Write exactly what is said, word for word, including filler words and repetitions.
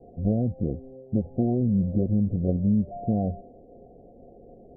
branches before you get into the leaf slash